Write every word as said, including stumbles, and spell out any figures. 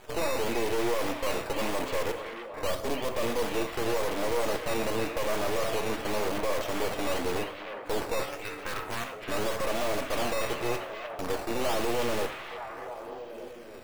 தொடர்ந்து உதவியாக Kamal Nath sir approve போட்டாலும் ஜெயிச்சது அவர் முதல் ரெஸ்பாண்ட் பண்ணி படம் நல்லா போகுதுன்னு சொன்னால் ரொம்ப சந்தோஷமா இருந்தது. நல்ல படமா அந்த படம் பார்த்துட்டு அந்த சின்ன அழுகை